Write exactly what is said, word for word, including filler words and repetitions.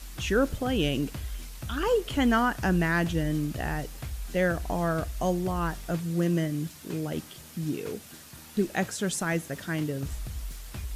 you're playing, I cannot imagine that there are a lot of women like you who exercise the kind of